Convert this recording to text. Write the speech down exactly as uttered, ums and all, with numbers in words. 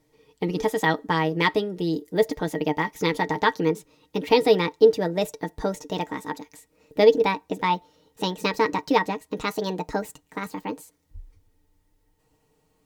And we can test this out by mapping the list of posts that we get back, snapshot.documents, and translating that into a list of post data class objects. The way we can do that is by saying snapshot.toObjects and passing in the post class reference.